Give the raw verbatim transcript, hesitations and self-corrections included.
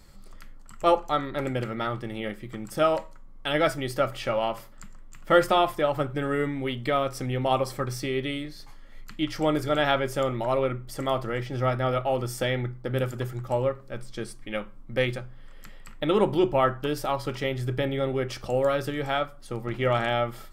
Well, I'm in the middle of a mountain here, if you can tell. And I got some new stuff to show off. First off, the elephant in the room, we got some new models for the C A Ds. Each one is going to have its own model with some alterations. Right now they're all the same with a bit of a different color. That's just, you know, beta. And the little blue part, this also changes depending on which colorizer you have. So over here I have